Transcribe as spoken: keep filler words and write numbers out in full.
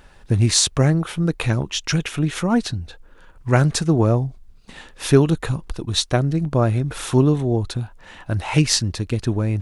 Then he sprang from the couch, dreadfully frightened, ran to the well, filled a cup that was standing by him full of water, and hastened to get away in